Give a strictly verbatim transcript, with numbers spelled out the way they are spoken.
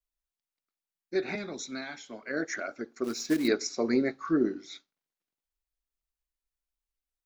It handles national air traffic for the city of Salina Cruz.